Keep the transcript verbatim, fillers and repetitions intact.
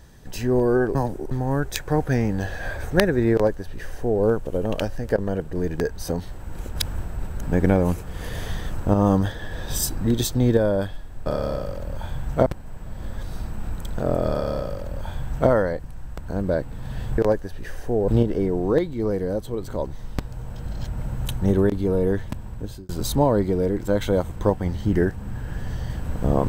your oh, more to propane. I've made a video like this before, but I don't I think I might have deleted it, so make another one. Um, you just need a uh, uh, uh alright, I'm back. You like this before. You need a regulator, that's what it's called. You need a regulator. This is a small regulator, it's actually off a propane heater. Um,